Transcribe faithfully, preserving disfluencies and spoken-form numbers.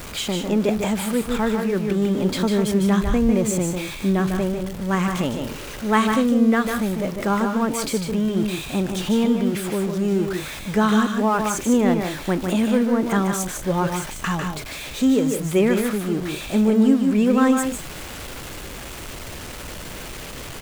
into every part of your being until there's nothing missing, nothing lacking. Lacking nothing that God wants to be and can be for you. God walks in when everyone else walks out. He is there for you. And when you realize